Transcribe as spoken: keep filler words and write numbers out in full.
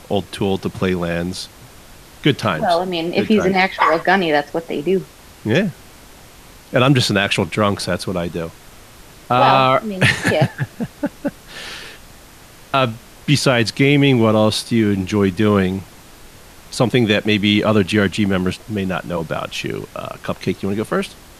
old tool to play lands. Good times. Well, I mean, if Good he's times. an actual gunny, that's what they do. Yeah. And I'm just an actual drunk, so that's what I do. Well, uh, I mean, yeah. uh, besides gaming, what else do you enjoy doing? Something that maybe other G R G members may not know about you. Uh, Cupcake, you want to go first?